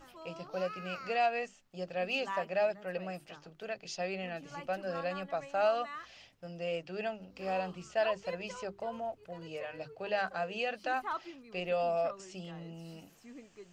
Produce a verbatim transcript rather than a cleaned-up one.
Esta escuela tiene graves y atraviesa graves problemas de infraestructura que ya vienen anticipando desde el año pasado, donde tuvieron que garantizar el servicio como pudieran. La escuela abierta, pero sin